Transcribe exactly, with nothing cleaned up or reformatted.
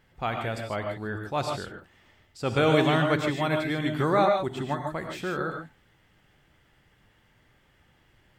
podcast by career cluster. So, Bill, we learned what you wanted to do when you grew up, which you weren't quite sure.